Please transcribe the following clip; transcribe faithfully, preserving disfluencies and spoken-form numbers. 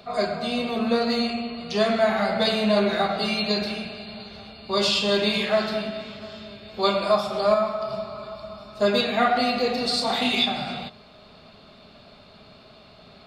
الدين الذي جمع بين العقيدة والشريعة والأخلاق فبالعقيدة الصحيحة